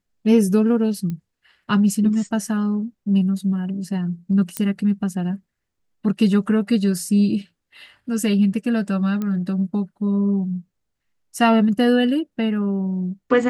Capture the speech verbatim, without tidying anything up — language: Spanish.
Es doloroso. A mí sí no me ha pasado menos mal, o sea, no quisiera que me pasara, porque yo creo que yo sí, no sé, hay gente que lo toma de pronto un poco, o sea, obviamente duele, pero, Pues